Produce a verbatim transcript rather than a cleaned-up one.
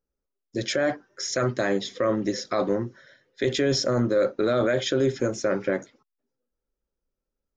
The track "Sometimes" from this album features on the "Love Actually" film soundtrack.